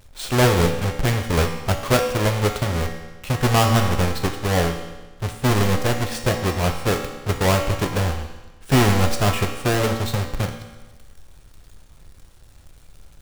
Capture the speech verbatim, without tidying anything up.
Slowly and painfully I crept along the tunnel, keeping my hand against its wall, and feeling at every step with my foot before I put it down, fearing lest I should fall into some pit.